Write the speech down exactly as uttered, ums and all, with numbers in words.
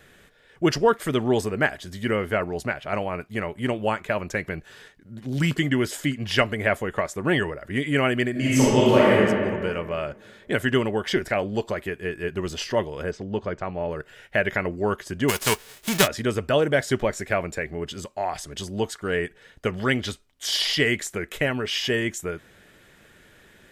which worked for the rules of the match. It's, you know, if that rules match, I don't want to, you know, you don't want Calvin Tankman leaping to his feet and jumping halfway across the ring or whatever. You, you know what I mean? It needs to look like there's a little bit of a, you know, if you're doing a work shoot, it's got to look like it, it, it. There was a struggle. It has to look like Tom Lawlor had to kind of work to do it. So he does. He does a belly to back suplex to Calvin Tankman, which is awesome. It just looks great. The ring just shakes. The camera shakes. The